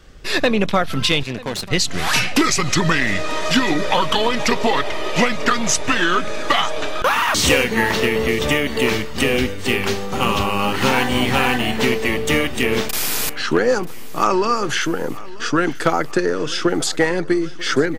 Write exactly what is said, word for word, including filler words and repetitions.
I mean, apart from changing the course of history. Listen to me! You are going to put Lincoln's beard back! Sugar do do do do do do. Aw, honey, honey, do do do do. Shrimp? I love shrimp. Shrimp cocktail, shrimp scampi, shrimp